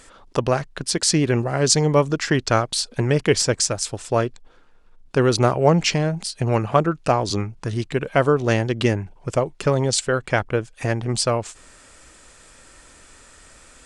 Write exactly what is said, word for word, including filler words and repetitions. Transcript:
the black could succeed in rising above the treetops and make a successful flight, there was not one chance in one hundred thousand that he could ever land again without killing his fair captive and himself.